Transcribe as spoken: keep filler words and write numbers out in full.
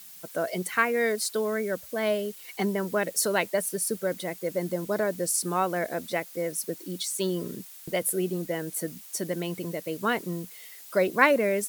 the entire story or play, and then what so like that's the super objective, and then what are the smaller objectives with each scene that's leading them to to the main thing that they want. And great writers